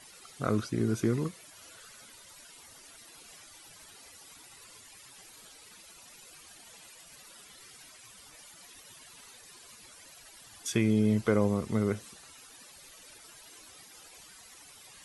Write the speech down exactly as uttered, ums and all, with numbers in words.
así decirlo. Sí, pero me, me,